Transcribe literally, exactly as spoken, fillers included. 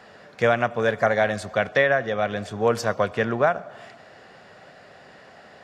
que van a poder cargar en su cartera, llevarla en su bolsa a cualquier lugar.